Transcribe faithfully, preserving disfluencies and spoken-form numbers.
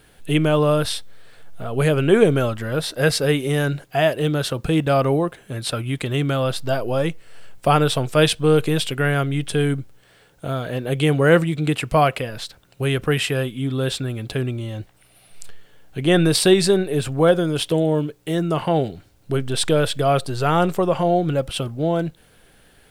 email us. Uh, we have a new email address, san at msop dot org, and so you can email us that way. Find us on Facebook, Instagram, YouTube, uh, and again, wherever you can get your podcast. We appreciate you listening and tuning in. Again, this season is Weathering the Storm in the Home. We've discussed God's design for the home in episode one.